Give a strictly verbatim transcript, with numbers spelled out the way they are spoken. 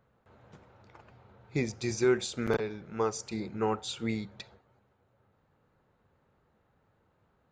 His desserts smell musty, not sweet.